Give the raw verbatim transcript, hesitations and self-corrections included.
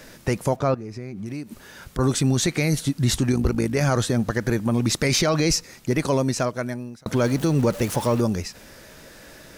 take vokal guys ya. Jadi produksi musik kayaknya di studio yang berbeda harus yang pakai treatment lebih spesial guys. Jadi kalau misalkan yang satu lagi tuh buat take vokal doang guys.